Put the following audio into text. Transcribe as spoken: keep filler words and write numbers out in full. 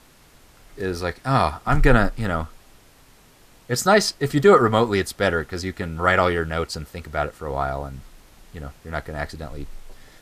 is like, oh, I'm gonna, you know, it's nice if you do it remotely. It's better because you can write all your notes and think about it for a while, and you know, you're not going to accidentally